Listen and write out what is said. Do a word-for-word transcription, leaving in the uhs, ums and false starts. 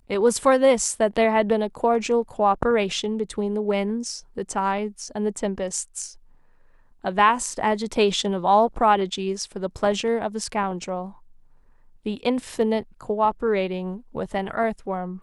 It was for this that there had been a cordial cooperation between the winds, the tides, and the tempests, a vast agitation of all prodigies for the pleasure of a scoundrel, the infinite cooperating with an earthworm